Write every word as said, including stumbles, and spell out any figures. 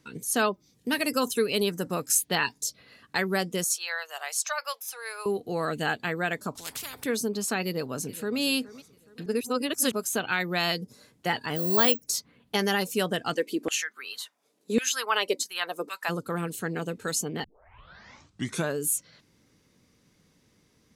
So I'm not going to go through any of the books that I read this year that I struggled through or that I read a couple of chapters and decided it wasn't for me. But there's no books that I read that I liked and that I feel that other people should read. Usually when I get to the end of a book, I look around for another person that... Because